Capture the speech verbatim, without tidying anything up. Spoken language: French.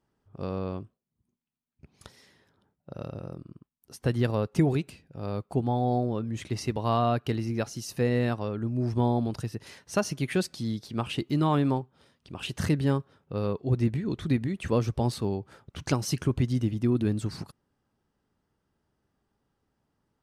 euh, euh, c'est-à-dire euh, théorique, euh, comment muscler ses bras, quels exercices faire, euh, le mouvement, montrer ses... Ça, c'est quelque chose qui, qui marchait énormément, qui marchait très bien euh, au début, au tout début. Tu vois, je pense à toute l'encyclopédie des vidéos de Enzo Fukara.